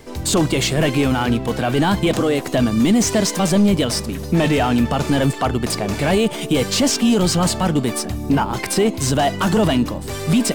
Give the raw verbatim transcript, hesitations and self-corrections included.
Soutěž Regionální potravina je projektem Ministerstva zemědělství. Mediálním partnerem v Pardubickém kraji je Český rozhlas Pardubice. Na akci zve Agrovenkov. Více